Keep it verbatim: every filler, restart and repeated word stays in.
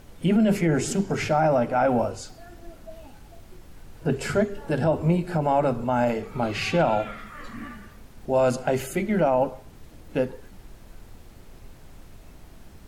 Even if you're super shy like I was, the trick that helped me come out of my, my shell was I figured out that